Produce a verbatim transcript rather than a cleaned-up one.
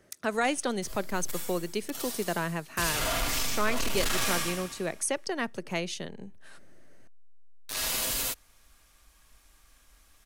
I've raised on this podcast before the difficulty that I have had trying to get the tribunal to accept an application